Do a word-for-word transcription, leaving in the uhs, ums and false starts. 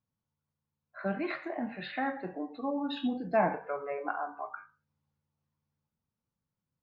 Gerichte en verscherpte controles moeten daar de problemen aanpakken.